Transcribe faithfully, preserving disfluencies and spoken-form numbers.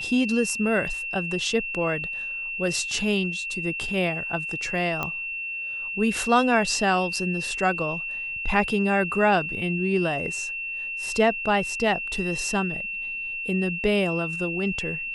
heedless mirth of the shipboard was changed to the care of the trail. We flung ourselves in the struggle, packing our grub in relays, step by step to the summit, in the bale of the winter